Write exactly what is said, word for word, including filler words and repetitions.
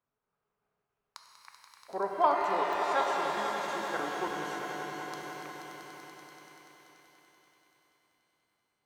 Koropɔɔto hyɛ so bi si nkranko bi so.